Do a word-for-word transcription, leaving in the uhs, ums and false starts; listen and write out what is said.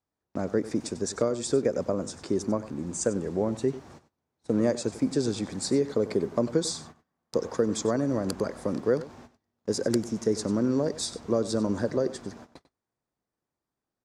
Now, a great feature of this car is you still get the balance of Kia's market-leading seven-year warranty. Some of the outside features, as you can see, are colour-coded bumpers. Got the chrome surrounding around the black front grille. There's L E D daytime running lights, large xenon headlights with